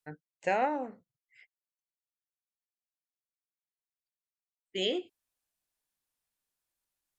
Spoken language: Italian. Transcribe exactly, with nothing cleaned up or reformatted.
Esatto. Sì.